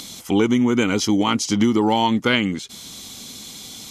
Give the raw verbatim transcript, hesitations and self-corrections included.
living within us who wants to do the wrong things.